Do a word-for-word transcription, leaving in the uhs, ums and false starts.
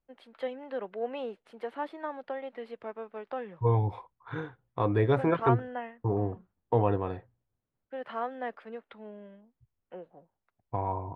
진짜 힘들어. 몸이 진짜 사시나무 떨리듯이 발발발 떨려. 어, 아, 내가 그럼 생각한, 다음날, 어, 응. 어, 말해, 말해. 그리고 다음날 근육통 오고. 아,